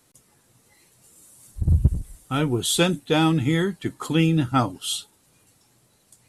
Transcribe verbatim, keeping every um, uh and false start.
I was sent down here to clean house.